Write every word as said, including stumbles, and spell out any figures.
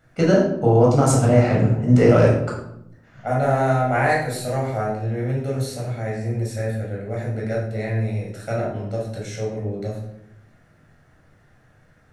كده واطلع سفرية حلوة. انت ايه رأيك؟ انا معاك الصراحة، اليومين دول الصراحة عايزين نسافر. الواحد بجد يعني اتخنق من ضغط الشغل وضغط.